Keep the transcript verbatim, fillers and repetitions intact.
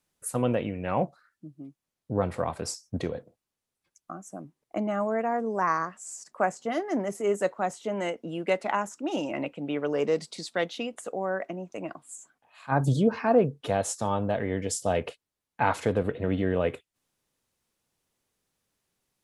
someone that you know, mm-hmm. run for office, do it. Awesome. And now we're at our last question. And this is a question that you get to ask me, and it can be related to spreadsheets or anything else. Have you had a guest on that you're just like, after the interview, you're like,